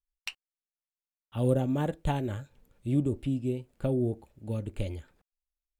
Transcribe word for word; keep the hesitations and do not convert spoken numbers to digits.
Aora mar Tana yudo pige kawuok god Kenya.